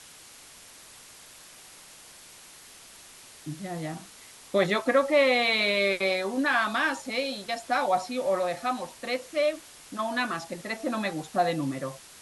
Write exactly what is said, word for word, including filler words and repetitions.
Ya, ya. Pues yo creo que una más, ¿eh? Y ya está, o así, o lo dejamos. Trece, no, una más, que el trece no me gusta de número.